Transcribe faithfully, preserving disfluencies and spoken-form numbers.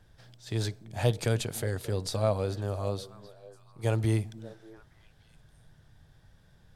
So he was a head coach at Fairfield, so I always knew I was going to be